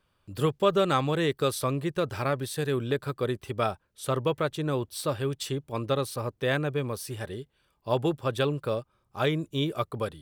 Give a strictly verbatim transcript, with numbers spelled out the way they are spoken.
ଧ୍ରୁପଦ ନାମରେ ଏକ ସଙ୍ଗୀତ ଧାରା ବିଷୟରେ ଉଲ୍ଲେଖ କରିଥିବା ସର୍ବପ୍ରାଚୀନ ଉତ୍ସ ହେଉଛି ପନ୍ଦର ଶହ ତେୟାନବେ ମସିହାରେ ଅବୁ ଫଜଲ୍‌ଙ୍କ 'ଆଇନ୍-ଇ-ଅକ୍‌ବରୀ' ।